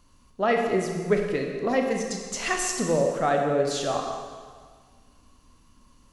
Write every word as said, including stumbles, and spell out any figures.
"Life is wicked, life is detestable," cried Rose Shaw.